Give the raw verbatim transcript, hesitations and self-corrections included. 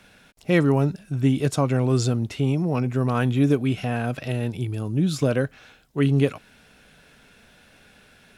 Hey everyone, the It's All Journalism team wanted to remind you that we have an email newsletter where you can get